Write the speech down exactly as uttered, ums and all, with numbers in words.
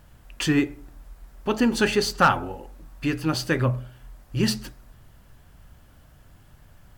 Czy po tym, co się stało piętnastego, jest